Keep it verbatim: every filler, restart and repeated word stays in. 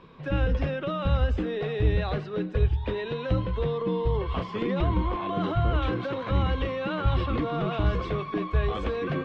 تاج راسي عزوتي في كل الظروف يما هذا الغالي يا احمد شوف تيسر